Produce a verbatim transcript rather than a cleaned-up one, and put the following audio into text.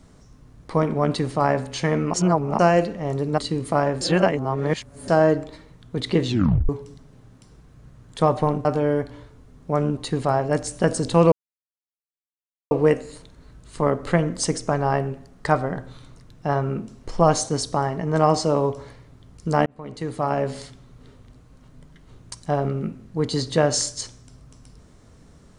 point one two five trim side and one two five side, which gives you twelve point other one two five. That's that's a total width for a print six by nine cover, um, plus the spine, and then also nine point two five, um, which is just